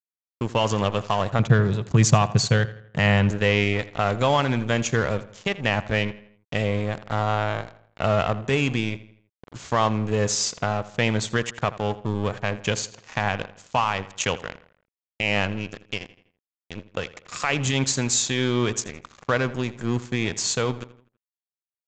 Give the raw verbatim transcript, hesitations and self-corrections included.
who falls in love with Holly Hunter, who's a police officer, and they uh, go on an adventure of kidnapping a uh, a baby from this uh, famous rich couple who had just had five children, and it, it, like hijinks ensue. It's incredibly goofy. It's so